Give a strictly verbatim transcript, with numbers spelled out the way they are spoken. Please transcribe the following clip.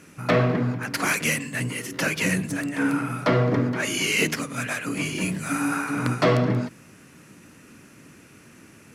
twagendanye tutagenzanya ayitwa bararuhiga